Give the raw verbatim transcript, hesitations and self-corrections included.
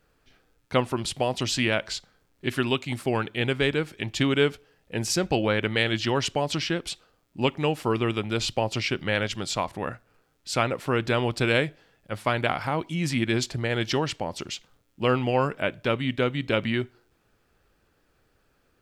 come from Sponsor C X. If you're looking for an innovative, intuitive, and simple way to manage your sponsorships, look no further than this sponsorship management software. Sign up for a demo today and find out how easy it is to manage your sponsors. Learn more at w w w